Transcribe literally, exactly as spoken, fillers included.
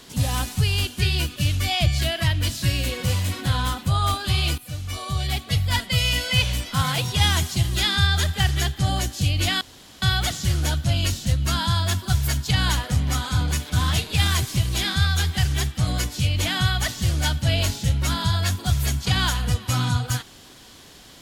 Як витівки вечорами шили, на вулицю гулять не ходили, а я чернява, карна кучерява, шила, вишивала, хлопців чарувала. А я чернява, карна кучерява, шила, вишивала, хлопців чарувала.